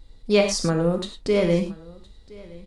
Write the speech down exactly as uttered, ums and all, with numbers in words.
Yes, my lord, dearly.